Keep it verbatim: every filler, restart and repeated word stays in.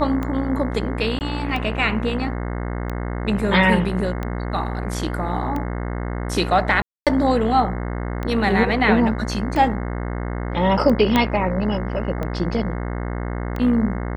Không không không tính cái hai cái càng kia nhá. Bình thường À, thì bình thường có chỉ có chỉ có tám chân thôi đúng không? Nhưng mà đúng làm thế nào đúng để nó rồi. có chín chân. À, không tính hai càng nhưng mà vẫn phải có chín chân. Ừ.